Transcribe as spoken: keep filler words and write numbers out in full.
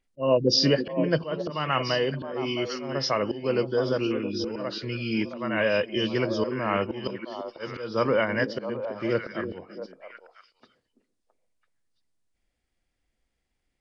اه بس بيحتاج منك وقت طبعا، عما يبدا يفهرس على جوجل، يبدا يظهر الزوار عشان يجي طبعا يجي لك زوار من على جوجل، فيبدا يظهر له اعلانات، فيبدا تيجي لك الارباح.